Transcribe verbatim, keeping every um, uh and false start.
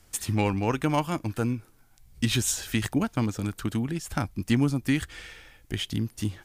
die morgen morgen machen und dann ist es vielleicht gut, wenn man so eine To-Do-List hat. Und die muss natürlich bestimmte